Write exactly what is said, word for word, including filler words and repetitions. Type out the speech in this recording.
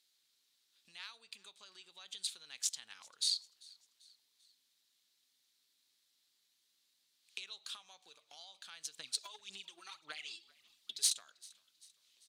Now we can go play League of Legends for the next ten hours. It'll come up with all kinds of things. Oh, we need to, we're not ready to start.